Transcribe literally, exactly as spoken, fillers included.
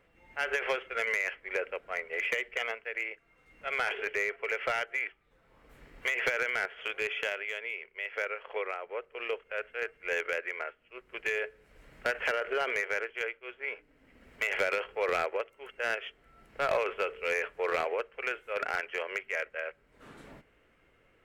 هدف فاصله مهر تا پایین شهید کلانتری و محسوده پل فردی است. محور مسعود شریانی، محور خرم‌آباد پل لقطت و اطلاع بعدی مسعود بوده و تردد هم محور جایگزین. محور خرم‌آباد کوه‌دشت و آزادراه خرم‌آباد پل زال انجام می‌گردد.